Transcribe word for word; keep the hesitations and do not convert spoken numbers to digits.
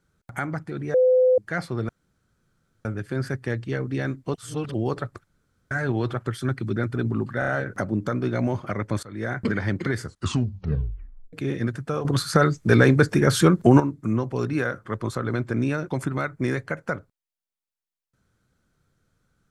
ambas teorías, en caso de la, las defensas, que aquí habrían otros u otras u otras personas que podrían estar involucradas, apuntando, digamos, a responsabilidad de las empresas. Es un que en este estado procesal de la investigación uno no podría responsablemente ni confirmar ni descartar.